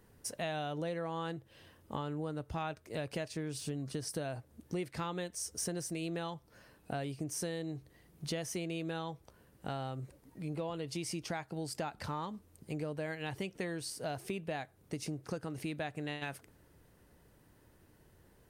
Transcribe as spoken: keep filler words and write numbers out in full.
uh, later on on one of the pod uh, catchers, and just uh, leave comments. Send us an email. Uh, you can send Jesse an email. Um, you can go on to g c trackables dot com and go there. And I think there's uh, feedback that you can click on the feedback and nav.